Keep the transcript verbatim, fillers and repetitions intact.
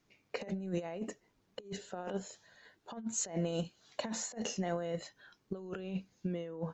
Cernywiaid, Geuffordd, Pontsenni, Castell Newydd, Lowri, Myw.